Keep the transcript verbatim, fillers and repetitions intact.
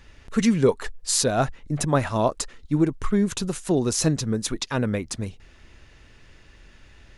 Could you look, sir, into my heart, you would approve to the full the sentiments which animate me.